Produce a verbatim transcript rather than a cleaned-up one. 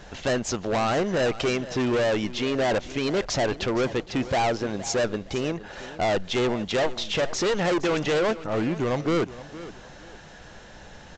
Defensive line uh, came to uh, Eugene out of Phoenix, had a terrific two thousand seventeen. Uh, Jalen Jelks checks in. How you doing, Jalen? How are you doing? I'm good.